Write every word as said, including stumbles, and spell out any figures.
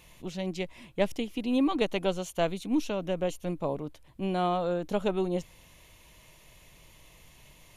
w urzędzie. Ja w tej chwili nie mogę tego zostawić, muszę odebrać ten poród. No, trochę był nie...